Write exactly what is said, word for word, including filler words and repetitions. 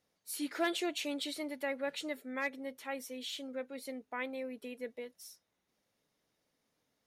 Sequential changes in the direction of magnetization represent binary data bits.